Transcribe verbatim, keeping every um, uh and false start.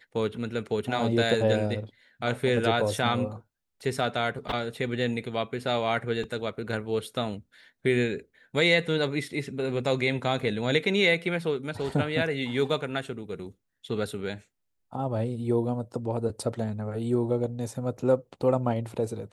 पहुँच मतलब पहुँचना हाँ ये होता तो है है जल्दी। यार। और नौ फिर बजे रात पहुंचना शाम को होगा। छः सात आठ आ, छः बजे निकल वापस आओ, आठ बजे तक वापस घर पहुँचता हूँ। फिर वही है, तो अब इस इस बताओ गेम कहाँ खेलूंगा, लेकिन ये है कि मैं सो, मैं सोच रहा हूँ यार ये योगा करना शुरू करूँ सुबह सुबह। हाँ भाई, योगा मतलब बहुत अच्छा प्लान है भाई। योगा करने से मतलब थोड़ा माइंड फ्रेश रहता